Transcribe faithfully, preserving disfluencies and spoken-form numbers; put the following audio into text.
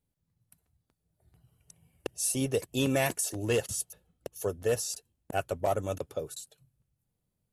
See the Emacs Lisp for this at the bottom of the post.